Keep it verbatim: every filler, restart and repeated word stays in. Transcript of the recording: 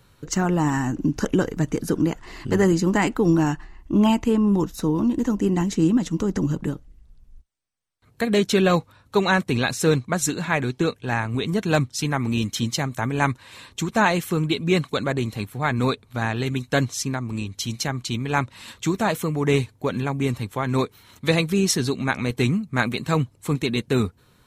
cho là thuận lợi và tiện dụng đấy ạ. Bây giờ thì chúng ta hãy cùng nghe thêm một số những cái thông tin đáng chú ý mà chúng tôi tổng hợp được. Cách đây chưa lâu, Công an tỉnh Lạng Sơn bắt giữ hai đối tượng là Nguyễn Nhất Lâm, sinh năm một nghìn chín trăm tám mươi lăm, trú tại phường Điện Biên, quận Ba Đình, thành phố Hà Nội, và Lê Minh Tân, sinh năm một nghìn chín trăm chín mươi lăm, trú tại phường Bồ Đề, quận Long Biên, thành phố Hà Nội, về hành vi sử dụng mạng máy tính, mạng viễn thông, phương tiện điện tử,